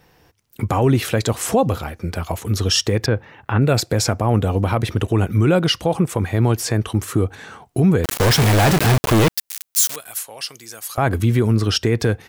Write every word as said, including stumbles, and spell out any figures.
baulich vielleicht auch vorbereiten darauf, unsere Städte anders, besser bauen. Darüber habe ich mit Roland Müller gesprochen vom Helmholtz-Zentrum für Umweltforschung. Er leitet ein Projekt zur Erforschung dieser Frage, wie wir unsere Städte